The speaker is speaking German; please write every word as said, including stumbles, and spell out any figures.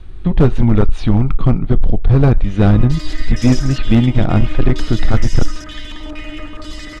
Laut der Simulation konnten wir Propeller designen, die wesentlich weniger anfällig für Gravitation